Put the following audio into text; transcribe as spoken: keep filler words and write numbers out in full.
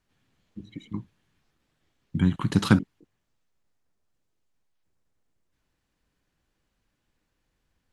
Discussion. Ben écoute, à très bientôt.